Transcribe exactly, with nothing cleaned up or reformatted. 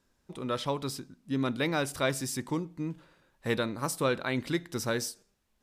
und da schaut das jemand länger als dreißig Sekunden, hey, dann hast du halt einen Klick, das heißt,